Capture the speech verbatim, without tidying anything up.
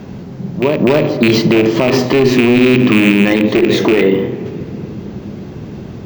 What what is the fastest way to United Square?